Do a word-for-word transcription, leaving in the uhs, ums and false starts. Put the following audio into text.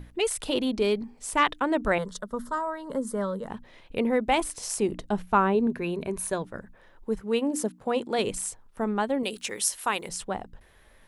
Miss Katydid sat on the branch of a flowering azalea in her best suit of fine green and silver, with wings of point lace from Mother Nature's finest web.